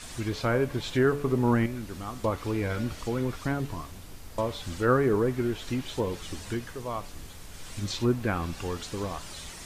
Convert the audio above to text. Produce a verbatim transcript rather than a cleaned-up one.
We decided to steer for the moraine under Mount Buckley and, pulling with crampons, crossed some very irregular steep slopes with big crevasses and slid down towards the rocks.